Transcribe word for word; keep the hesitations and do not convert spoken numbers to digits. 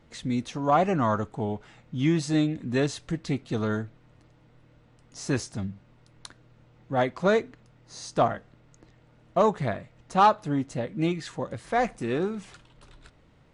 me to write an article using this particular system. Right click, start. Okay, top three techniques for effective